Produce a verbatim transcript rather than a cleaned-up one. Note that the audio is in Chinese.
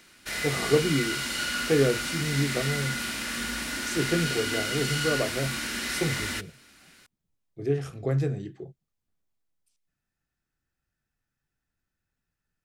这何必非要拘泥于咱们自身国家？为什么不要把它送出去呢？我觉得是很关键的一步。